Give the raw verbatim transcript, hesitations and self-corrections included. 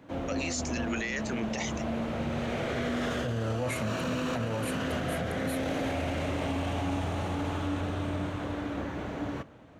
رئيس للولايات المتحدة. أه واشنطن. حاجة واشنطن.